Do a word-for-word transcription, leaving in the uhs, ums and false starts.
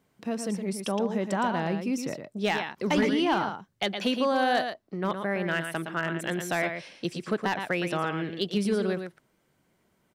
person who stole her data used it. Yeah. A year. And people are not very nice sometimes. And so if you put that freeze on, it gives you a little bit of